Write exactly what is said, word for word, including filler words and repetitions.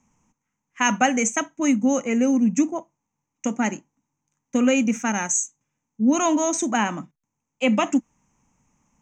ha balɗe sappo e goo e lewru juko to pari to leydi France. Wuro ngo suɓama e batu